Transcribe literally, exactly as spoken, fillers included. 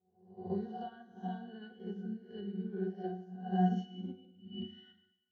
O yüzden sen de kesinlikle bir göreceksin. Ben